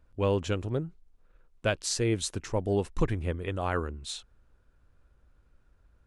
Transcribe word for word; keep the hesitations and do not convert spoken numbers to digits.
Well, gentlemen, that saves the trouble of putting him in irons.